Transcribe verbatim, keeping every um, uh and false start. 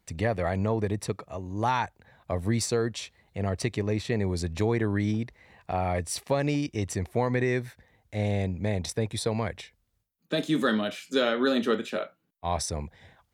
together. I know that it took a lot of research and articulation. It was a joy to read. Uh, it's funny, it's informative, and man, just thank you so much. Thank you very much. I uh, really enjoyed the chat. Awesome.